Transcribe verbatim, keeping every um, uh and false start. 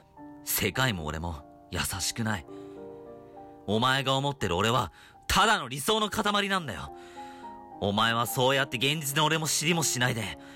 世界も俺も優しくない。お前が思ってる俺はただの理想の塊なんだよ。お前はそうやって現実の俺も知りもしないで